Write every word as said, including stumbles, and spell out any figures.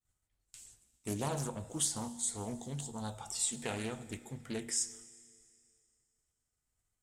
Les larves en coussin se rencontrent dans la partie supérieure des complexes.